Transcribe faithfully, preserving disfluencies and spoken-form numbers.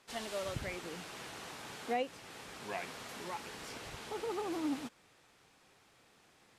Tend to go a little crazy. Right? Right. Right.